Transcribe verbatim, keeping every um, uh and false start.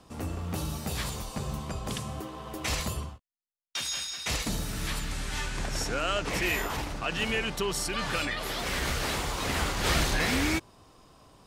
さて始めるとするかね。